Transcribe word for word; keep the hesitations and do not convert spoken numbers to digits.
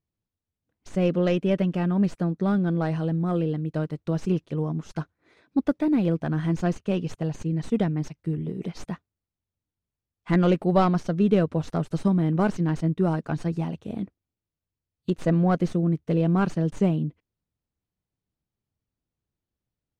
Sable ei tietenkään omistanut Langanlaihalle mallille mitoitettua silkkiluomusta, mutta tänä iltana hän saisi keikistellä siinä sydämensä kyllyydestä. Hän oli kuvaamassa videopostausta someen varsinaisen työaikansa jälkeen. Itse muotisuunnittelija Marcel Zane